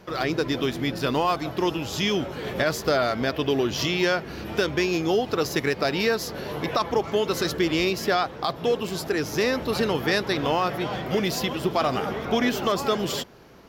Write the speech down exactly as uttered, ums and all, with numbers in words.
Ainda de dois mil e dezenove, introduziu esta metodologia também em outras secretarias e está propondo essa experiência a todos os trezentos e noventa e nove municípios do Paraná. Por isso nós estamos